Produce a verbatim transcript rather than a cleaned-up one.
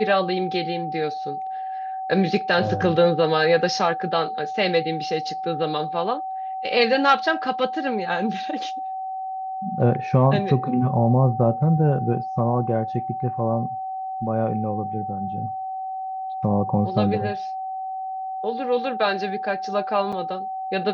bir alayım geleyim diyorsun. E, Müzikten Ha. sıkıldığın zaman ya da şarkıdan e, sevmediğin bir şey çıktığı zaman falan. E, evde ne yapacağım? Kapatırım yani direkt. E, şu an Hani çok ünlü olmaz zaten de böyle sanal gerçeklikle falan bayağı ünlü olabilir bence. Sanal konserleri. olabilir. Olur olur bence birkaç yıla kalmadan. Ya da